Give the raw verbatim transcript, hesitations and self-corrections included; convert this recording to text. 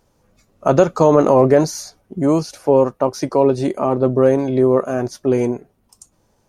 Other common organs used for toxicology are the brain, liver, and spleen.